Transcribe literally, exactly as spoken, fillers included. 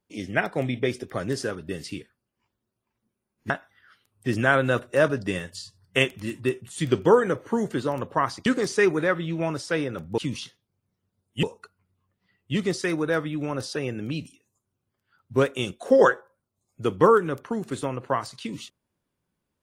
is not going to be based upon this evidence here. Not, there's not enough evidence. And the, the, see, the burden of proof is on the prosecutor. You can say whatever you want to say in the book. You, you can say whatever you want to say in the media. But in court, the burden of proof is on the prosecution.